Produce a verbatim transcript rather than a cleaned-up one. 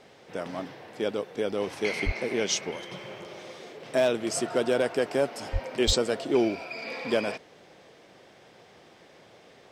van, például, például férfi élsport. Elviszik a gyerekeket, és ezek jó genetikák.